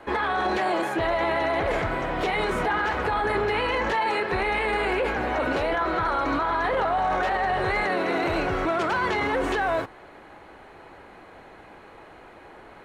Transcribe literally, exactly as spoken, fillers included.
I'm listening. Can you stop calling me baby? I've made up my mind already. We're running in circles.